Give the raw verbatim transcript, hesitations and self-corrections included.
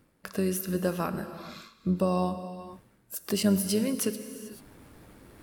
jak to jest wydawane. Bo w tysiąc dziewięćset